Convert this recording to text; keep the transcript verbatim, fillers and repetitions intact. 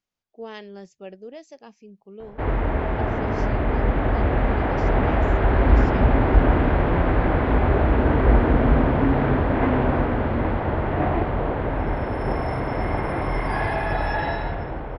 Quan les verdures agafin color, afegiu-hi una mica de suquet i deixeu-ho